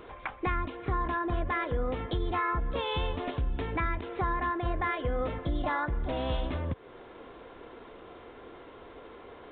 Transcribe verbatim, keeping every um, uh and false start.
나처럼 해봐요 이렇게. 나처럼 해봐요 이렇게.